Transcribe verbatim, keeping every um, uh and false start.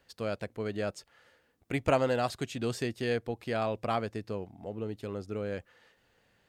stoja tak povediac pripravené naskočiť do siete, pokiaľ práve tieto obnoviteľné zdroje